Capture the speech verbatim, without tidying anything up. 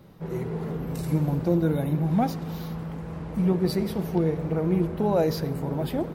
y un montón de organismos más. Y lo que se hizo fue reunir toda esa información